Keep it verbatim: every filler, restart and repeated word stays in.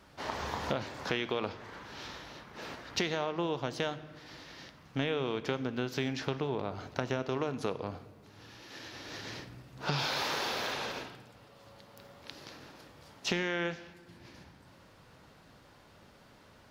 啊，可以过了。这条路好像没有专门的自行车路啊，大家都乱走啊。啊，其实